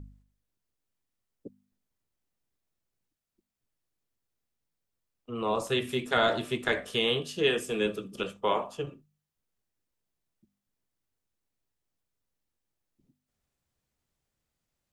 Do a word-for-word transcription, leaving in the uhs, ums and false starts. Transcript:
Nossa, e fica, e fica quente assim dentro do transporte?